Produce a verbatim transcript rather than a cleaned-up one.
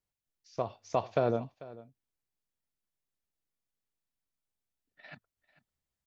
صح صح فعلا.